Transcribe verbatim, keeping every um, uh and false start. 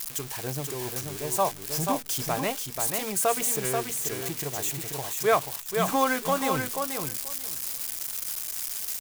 좀 다른 성격으로 해서 구독 기반의 기반의 스트리밍 서비스를 서비스를 오티티로 봐주시면 될 것 같고요. 이거를 꺼내온 꺼내온